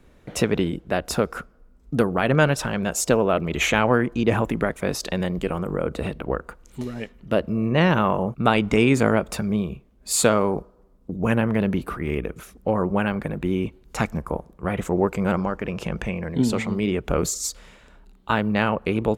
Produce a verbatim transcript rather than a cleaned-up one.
activity that took the right amount of time that still allowed me to shower, eat a healthy breakfast, and then get on the road to head to work. Right. But now my days are up to me. So when I'm going to be creative or when I'm going to be technical, right? If we're working on a marketing campaign or new mm-hmm. social media posts, I'm now able